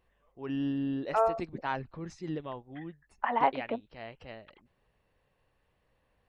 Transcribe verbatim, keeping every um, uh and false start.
اه والاستاتيك بتاع الكرسي اللي موجود. على ك- عادي كده. يعني ك ك